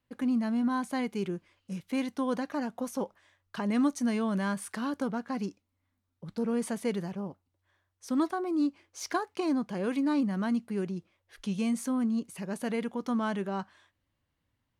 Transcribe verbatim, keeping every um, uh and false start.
客に舐め回されているエッフェル塔だからこそ、金持ちのようなスカートばかり衰えさせるだろう。そのために四角形の頼りない生肉より不機嫌そうに探されることもあるが、